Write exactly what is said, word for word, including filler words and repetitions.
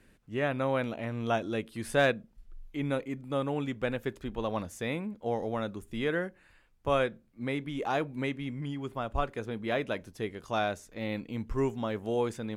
Yeah, no, and and like like you said, you know, it not only benefits people that want to sing or, or want to do theater, but maybe I maybe me with my podcast, maybe I'd like to take a class and improve my voice and